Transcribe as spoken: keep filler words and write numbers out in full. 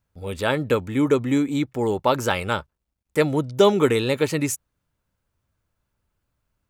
म्हज्यान W W E पळोवपाक जायना. तें मुद्दम घडयल्लें कशें दिसता.